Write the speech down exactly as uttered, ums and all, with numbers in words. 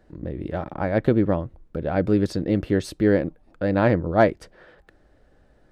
Maybe I, I could be wrong, but I believe it's an impure spirit, and, and I am right.